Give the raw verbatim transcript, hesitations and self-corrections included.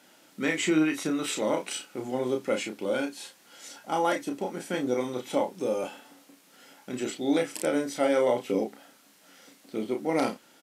Make sure that it's in the slot of one of the pressure plates. I like to put my finger on the top there and just lift that entire lot up so that what I